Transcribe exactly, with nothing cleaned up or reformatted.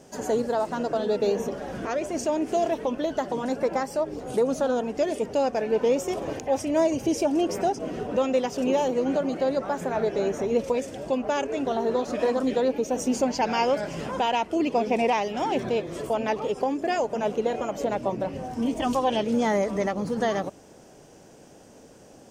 Seguir trabajando con el B P S. A veces son torres completas, como en este caso, de un solo dormitorio, que es toda para el B P S, o si no, edificios mixtos, donde las unidades de un dormitorio pasan al B P S y después comparten con las de dos y tres dormitorios, que esas sí son llamados para público en general, ¿no? Este, con compra o con alquiler con opción a compra. Ministra, un poco en la línea de, de la consulta de la